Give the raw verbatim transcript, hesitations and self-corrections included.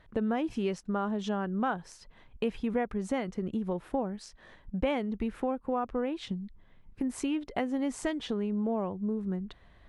The mightiest Mahajan must, if he represent an evil force, bend before cooperation, conceived as an essentially moral movement.